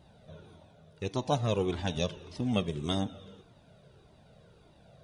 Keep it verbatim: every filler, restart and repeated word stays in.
يتطهر بالحجر ثم بالماء